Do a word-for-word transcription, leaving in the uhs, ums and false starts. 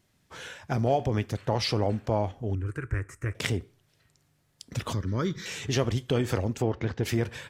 Am Abend mit der Taschenlampe unter der Bettdecke. Der Karl May ist aber heute auch verantwortlich dafür,